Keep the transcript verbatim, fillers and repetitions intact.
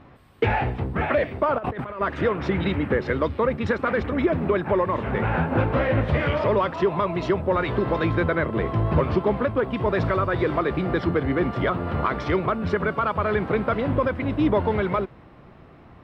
¡Prepárate para la acción sin límites! El Doctor X está destruyendo el Polo Norte. Solo Action Man, Misión Polar y tú podéis detenerle. Con su completo equipo de escalada y el maletín de supervivencia, Action Man se prepara para el enfrentamiento definitivo con el mal...